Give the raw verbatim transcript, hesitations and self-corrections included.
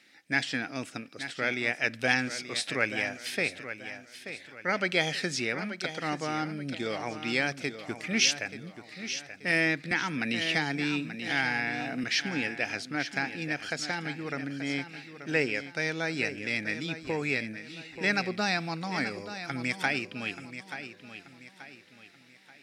National Anthem Australia Advance Australia Fair رابع جاه خزيرا قطرابا جو عوديات يكنشتن بنعمني خالي مشموية لده هزمتا إينا بخسامة يورا مني لي الطيلة ين لينا ليبو ين لينا بضايا منايو أمي قايد مي